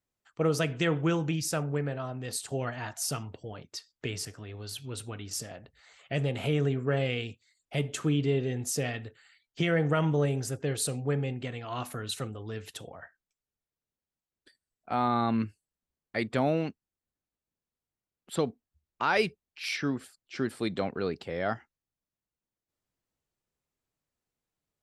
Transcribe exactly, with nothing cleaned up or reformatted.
But it was like, there will be some women on this tour at some point, basically, was, was what he said. And then Haley Ray had tweeted and said, hearing rumblings that there's some women getting offers from the Live Tour. Um, I don't. So I truth, truthfully don't really care.